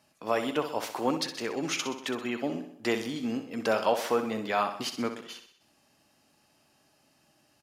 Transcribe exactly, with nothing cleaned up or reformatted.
war jedoch aufgrund der Umstrukturierung der Ligen im darauffolgenden Jahr nicht möglich.